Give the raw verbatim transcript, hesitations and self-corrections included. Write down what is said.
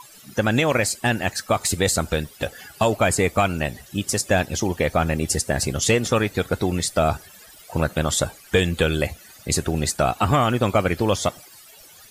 Tämä Neores N X kaksi vessanpönttö aukaisee kannen itsestään ja sulkee kannen itsestään. Siinä on sensorit, jotka tunnistaa, kun olet menossa pöntölle, niin se tunnistaa, ahaa, nyt on kaveri tulossa.